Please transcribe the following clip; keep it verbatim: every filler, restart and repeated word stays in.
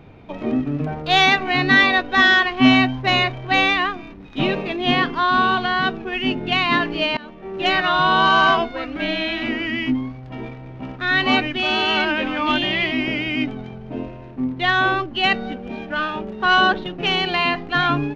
Every night about a half past twelve, you can hear all the pretty gals yell, get off with me. Honey, bend your knee. Don't get too strong, 'cause you can't last long.